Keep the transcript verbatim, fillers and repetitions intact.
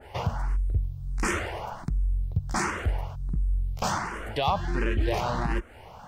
Добре, давай.